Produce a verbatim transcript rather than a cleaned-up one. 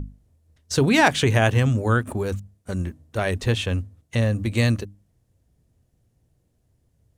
So we actually had him work with a dietitian and began to